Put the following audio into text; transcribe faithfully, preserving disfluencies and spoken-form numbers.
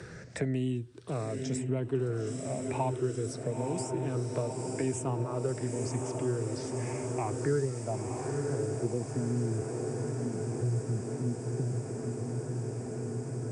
To me, uh, just regular uh, pop riff is for most, and but based on other people's experience, uh, building them. Uh,